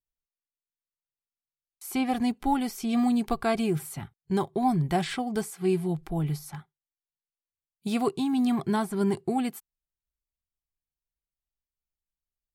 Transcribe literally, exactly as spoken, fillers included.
Северный полюс ему не покорился, но он дошел до своего полюса. Его именем названы улицы